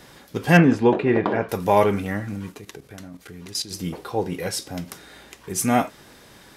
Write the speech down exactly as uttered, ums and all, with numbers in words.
The pen is located at the bottom here. Let me take the pen out for you. This is the called the S Pen. It's not